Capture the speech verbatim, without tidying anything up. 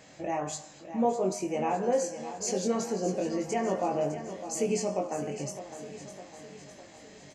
preus molt considerables, les nostres empreses ja no poden seguir suportant aquesta.